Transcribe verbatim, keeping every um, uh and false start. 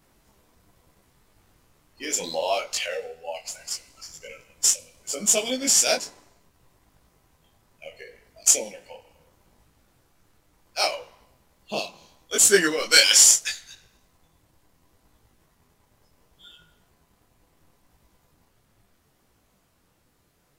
He has a lot of terrible blocks next to him because he's got an unsummon. Is unsummon in this set? Okay, unsummoner call. Oh. Huh. Let's think about this.